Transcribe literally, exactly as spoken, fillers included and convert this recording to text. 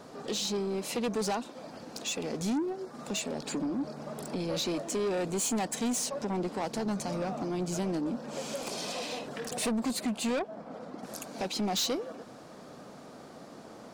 J'ai fait les Beaux-Arts, je suis allée à Digne, après je suis allée à Toulon et j'ai été dessinatrice pour un décorateur d'intérieur pendant une dizaine d'années. Je fais beaucoup de sculptures, papier mâché,